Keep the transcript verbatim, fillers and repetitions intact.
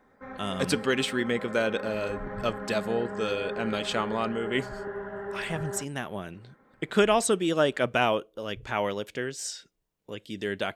Um, it's a British remake of that uh, of Devil, the M. Night Shyamalan movie. I haven't seen that one. It could also be like about like powerlifters, like either a doc